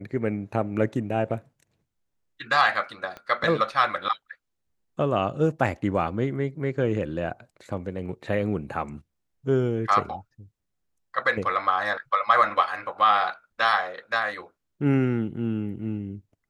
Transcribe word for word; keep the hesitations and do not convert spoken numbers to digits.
คือมันทำแล้วกินได้ปะกินได้ครับกินได้ก็เป็นรสชาติเหมือนเหล้าเลยเออเหรอเออแปลกดีว่ะไม่ไม่ไม่เคยเห็นเลยอะทำเป็นองุ่นใช้องุ่นทำเออเจ๋งครับผมก็เป็นผลเจ๋งไม้อะไรผลไม้หวานๆผมว่าได้ได้อยู่อืมอืมอืม